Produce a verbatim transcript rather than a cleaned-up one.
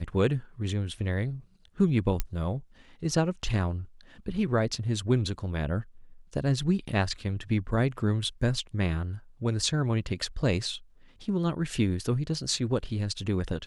Lightwood, resumes Veneering, whom you both know, is out of town, but he writes in his whimsical manner that as we ask him to be bridegroom's best man when the ceremony takes place, he will not refuse, though he doesn't see what he has to do with it.